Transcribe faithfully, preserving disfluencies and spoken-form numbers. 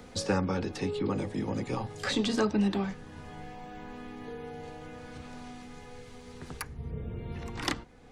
Stand by to take you whenever you want to go. Could you just open the door?